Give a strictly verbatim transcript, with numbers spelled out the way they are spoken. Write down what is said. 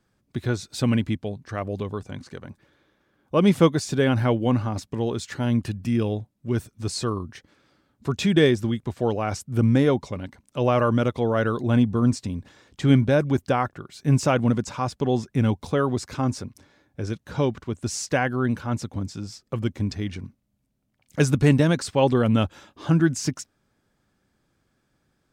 because so many people traveled over Thanksgiving. Let me focus today on how one hospital is trying to deal with the surge. For two days the week before last, the Mayo Clinic allowed our medical writer Lenny Bernstein to embed with doctors inside one of its hospitals in Eau Claire, Wisconsin, as it coped with the staggering consequences of the contagion. As the pandemic swelled around the one hundred sixty